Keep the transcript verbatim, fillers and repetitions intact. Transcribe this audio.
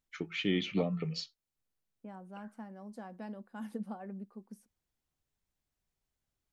Çok şeyi sulandırmasın. Ya zaten Olcay, ben o karnabaharın bir kokusu